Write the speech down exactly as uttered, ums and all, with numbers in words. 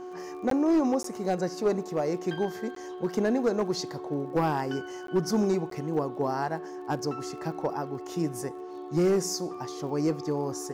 na n'uyu munsi ikiganza ciwe nikibaye kigufi ukinaniwe no gushika kugwaye uzi umwibuke ni wagwara azogushika ko agukize. Yesu ashoboye byose.